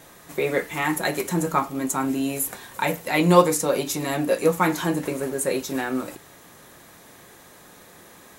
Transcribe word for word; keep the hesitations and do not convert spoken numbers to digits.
favorite pants. I get tons of compliments on these. I, I know they're still H and M. You'll find tons of things like this at H and M.